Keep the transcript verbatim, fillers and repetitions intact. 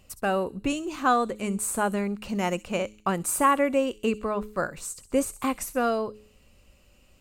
Expo being held in Southern Connecticut on Saturday, April first. This expo